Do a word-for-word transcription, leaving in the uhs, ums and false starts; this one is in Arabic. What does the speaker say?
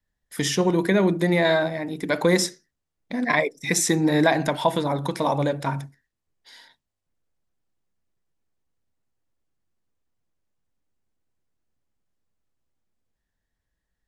في الشغل وكده، والدنيا يعني تبقى كويسة. يعني عادي تحس ان لا انت محافظ على الكتلة العضلية بتاعتك.